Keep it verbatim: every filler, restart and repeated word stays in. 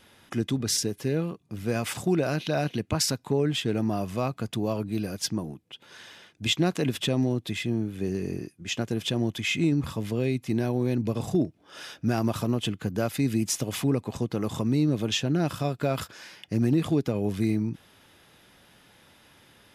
קלטו בסתר והפכו לאט לאט לפס הקול של המאבק הטוארגי לעצמאות. בשנת אלף תשע מאות תשעים ו... בשנת אלף תשע מאות תשעים חברי טינארוין ברחו מהמחנות של קדאפי והצטרפו לכוחות הלוחמים, אבל שנה אחר כך הם הניחו את הרובים